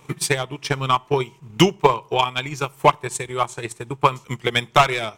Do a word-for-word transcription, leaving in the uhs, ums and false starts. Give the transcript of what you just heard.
să-i aducem înapoi după o analiză foarte serioasă, este după implementarea